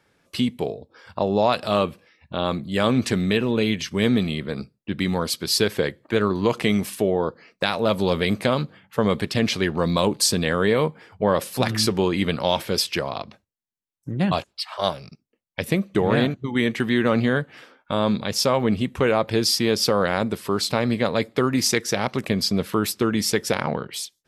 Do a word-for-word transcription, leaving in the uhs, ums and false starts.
people, a lot of um, young to middle-aged women even, to be more specific, that are looking for that level of income from a potentially remote scenario or a flexible mm-hmm. even office job. Yeah. A ton. I think Dorian, yeah. who we interviewed on here, um, I saw when he put up his C S R ad the first time, he got like thirty-six applicants in the first thirty-six hours.